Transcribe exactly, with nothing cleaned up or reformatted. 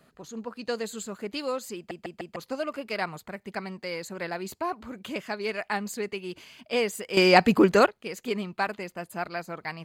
pues un poquito de sus objetivos y, y, y pues todo lo que queramos prácticamente sobre la avispa, porque Javier Anzuetegui es eh, apicultor, que es quien imparte estas charlas organizadas